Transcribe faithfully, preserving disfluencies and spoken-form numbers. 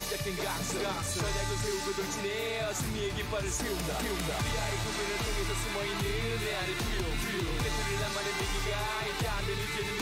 시작된 각성 전략을 세우고 돌진해 승리의 깃발을 세운다 위아래 구분을 통해서 숨어있는 내 안의 두려움 배틀을 안 맞는 위기가 이제 안되는 이제는